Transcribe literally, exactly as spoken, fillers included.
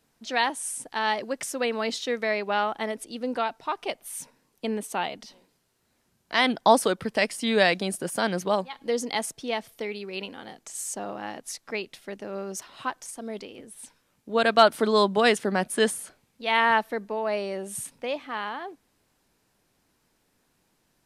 dress. Uh, it wicks away moisture very well, and it's even got pockets in the side. And also it protects you uh, against the sun as well. Yeah, there's an S P F thirty rating on it, so uh, it's great for those hot summer days. What about for little boys, for Matisse? Yeah, for boys, they have